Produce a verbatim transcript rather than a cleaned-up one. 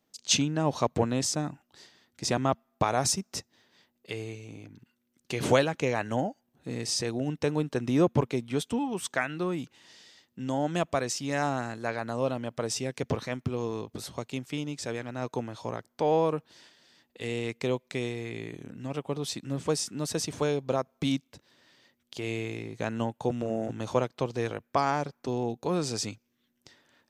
china o japonesa que se llama Parasite, eh, que fue la que ganó, eh, según tengo entendido, porque yo estuve buscando y no me aparecía la ganadora. Me aparecía que, por ejemplo, pues Joaquín Phoenix había ganado como mejor actor. Eh, creo que, no recuerdo si, no fue, no sé si fue Brad Pitt que ganó como mejor actor de reparto, cosas así.